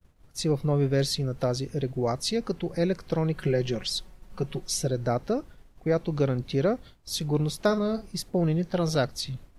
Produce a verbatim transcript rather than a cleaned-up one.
в нови версии на тази регулация, като Electronic Ledgers, като средата, която гарантира сигурността на изпълнени транзакции.